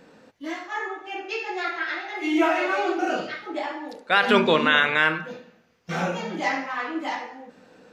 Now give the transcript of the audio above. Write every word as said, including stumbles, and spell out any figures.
Lah kan mungkin piye kenyataannya kan iya emang bener. Aku ndak aku. Kadung konangan. Kan ndak rayu ndak aku.